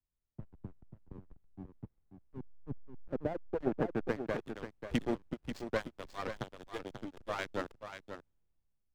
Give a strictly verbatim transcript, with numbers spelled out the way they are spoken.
That's the thing that, you know, people, people spend a lot of time on it.